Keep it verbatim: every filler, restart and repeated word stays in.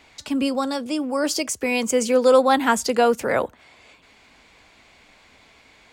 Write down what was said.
can be one of the worst experiences your little one has to go through.